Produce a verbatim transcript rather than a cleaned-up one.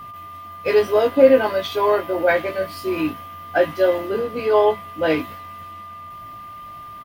It is located on the shore of the Wagoner Sea, a diluvial lake.